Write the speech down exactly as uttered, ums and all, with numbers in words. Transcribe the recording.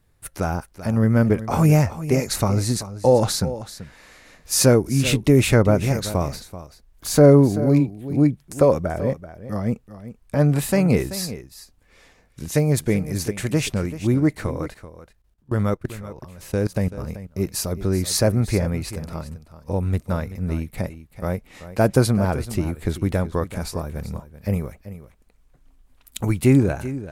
that and remembered, oh yeah, oh, yeah The X-Files is awesome. awesome. So you so should do a show about, the, show X-Files. about the X-Files. So, so we, we we thought about, thought it, about it, right? right? And the thing, and the is, thing is, the thing has been is that traditionally we record Remote Patrol on a Thursday night. It's, I believe, seven p.m. Eastern Time or midnight in the U K, right? That doesn't matter to you because we don't broadcast live anymore. Anyway, we do that